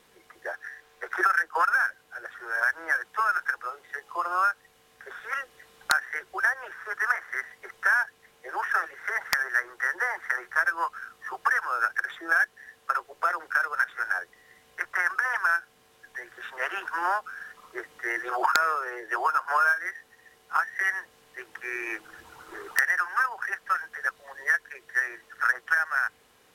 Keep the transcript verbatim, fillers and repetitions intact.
política. Les quiero recordar a la ciudadanía de toda nuestra provincia de Córdoba que Gil hace un año y siete meses está en uso de licencia de la Intendencia, del cargo supremo de nuestra ciudad, para ocupar un cargo nacional. Este emblema del kirchnerismo, este, dibujado de, de buenos modales, hacen de que eh, tener un nuevo gesto ante la comunidad que, que reclama